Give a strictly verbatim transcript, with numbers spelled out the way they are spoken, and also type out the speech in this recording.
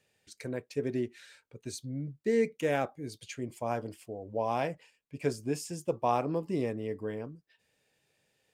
connectivity, but this big gap is between five and four. Why? Because this is the bottom of the Enneagram.